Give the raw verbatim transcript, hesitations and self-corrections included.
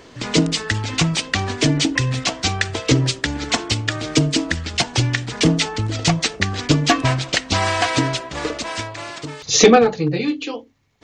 Semana treinta y ocho